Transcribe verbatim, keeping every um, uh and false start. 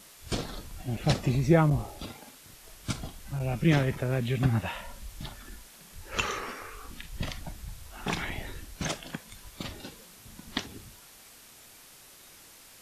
Infatti ci siamo alla prima vetta della giornata.